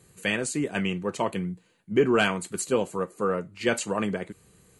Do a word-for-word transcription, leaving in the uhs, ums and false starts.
fantasy. I mean, we're talking mid-rounds, but still for a, for a Jets running back